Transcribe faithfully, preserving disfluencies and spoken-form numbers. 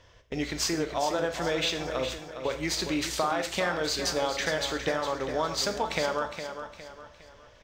And you can see that all that information of what used to be five cameras is now transferred down onto one simple camera.